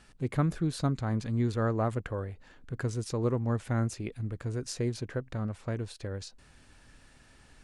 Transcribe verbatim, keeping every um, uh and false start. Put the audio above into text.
They come through sometimes and use our lavatory because it's a little more fancy and because it saves a trip down a flight of stairs.